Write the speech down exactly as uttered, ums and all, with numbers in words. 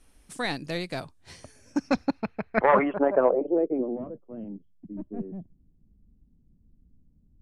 friend. There you go. Well, he's making, he's making a lot of claims these days.